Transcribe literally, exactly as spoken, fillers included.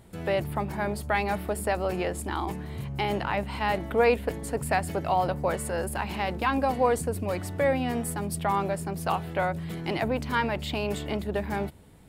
bid from Hermsprenger for several years now, and I've had great success with all the horses. I had younger horses, more experienced, some stronger, some softer, and every time I changed into the Herms